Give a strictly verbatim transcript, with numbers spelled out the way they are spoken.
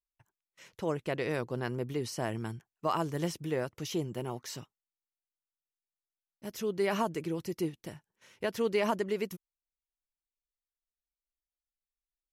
Torkade ögonen med blusärmen, var alldeles blöt på kinderna också. Jag trodde jag hade gråtit ute. Jag trodde jag hade blivit...